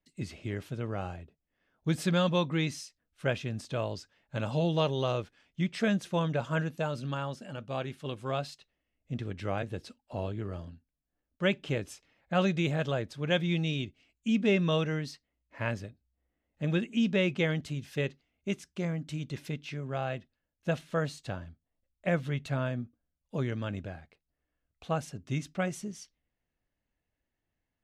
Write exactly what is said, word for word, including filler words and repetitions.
is here for the ride. With some elbow grease, fresh installs, and a whole lot of love, you transformed one hundred thousand miles and a body full of rust into a drive that's all your own. Brake kits, L E D headlights, whatever you need, eBay Motors has it. And with eBay Guaranteed Fit, it's guaranteed to fit your ride the first time, every time, or your money back. Plus, at these prices,